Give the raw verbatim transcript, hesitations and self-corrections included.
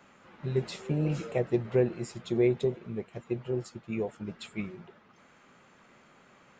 Lichfield Cathedral is situated in the cathedral city of Lichfield.